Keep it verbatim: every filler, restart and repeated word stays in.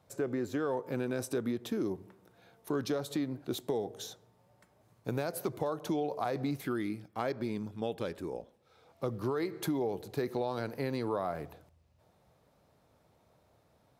S W zero and an S W two for adjusting the spokes. And that's the Park Tool I B three I-Beam multi-tool. A great tool to take along on any ride.